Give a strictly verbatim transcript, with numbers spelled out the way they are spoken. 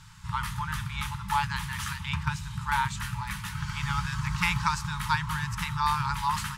I wanted to be able to buy that next A Custom Crasher, like, you know, the, the K Custom hybrids came out, I lost my